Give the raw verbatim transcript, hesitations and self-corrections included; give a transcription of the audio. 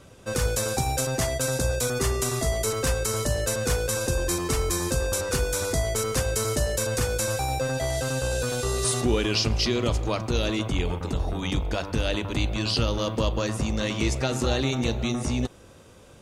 С корешем вчера в квартале девок на хую катали. Прибежала баба Зина, ей сказали нет бензина.